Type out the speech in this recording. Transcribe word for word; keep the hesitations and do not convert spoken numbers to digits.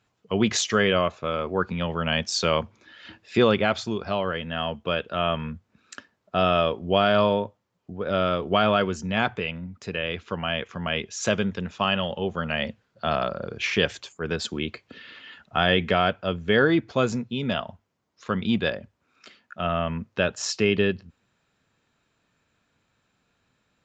a week straight off uh, working overnights, so I feel like absolute hell right now. But um, uh, while uh, while I was napping today for my for my seventh and final overnight uh, shift for this week, I got a very pleasant email from eBay um, that stated